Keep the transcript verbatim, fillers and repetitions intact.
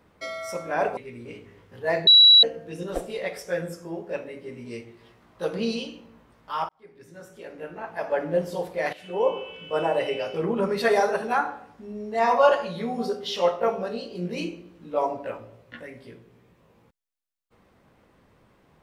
Supplier के लिए regular business के एक्सपेंस को करने के लिए, तभी आपके बिजनेस के अंदर ना अबंडेंस ऑफ कैश फ्लो बना रहेगा। तो रूल हमेशा याद रखना, never use short term money in the long term. Thank you.